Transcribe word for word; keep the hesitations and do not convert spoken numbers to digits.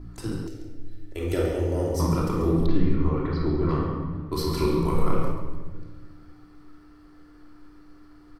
Tid. En gammal man som berättade om otyg i de mörka skogarna och som trodde på det själv.